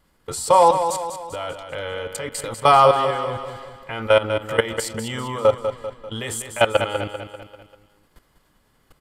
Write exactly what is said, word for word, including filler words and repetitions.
a salt that uh, takes a value and then creates new uh, list element